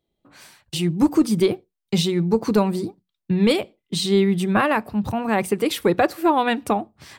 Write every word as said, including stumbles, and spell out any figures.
J'ai eu beaucoup d'idées, j'ai eu beaucoup d'envie, mais j'ai eu du mal à comprendre et à accepter que je ne pouvais pas tout faire en même temps.